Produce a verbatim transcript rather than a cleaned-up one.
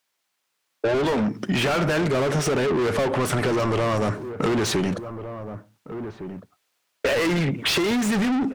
Oğlum Jardel Galatasaray'a UEFA kupasını kazandıran adam. Öyle söyleyeyim. Öyle söyleyeyim. Ya, şeyi izledim.